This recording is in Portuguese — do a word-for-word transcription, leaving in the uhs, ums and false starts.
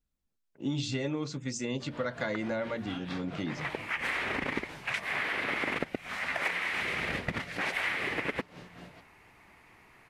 ingênuo o suficiente para cair na armadilha do maniqueísmo.